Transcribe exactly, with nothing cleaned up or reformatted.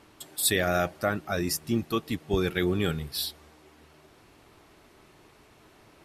Se adaptan a distinto tipo de reuniones.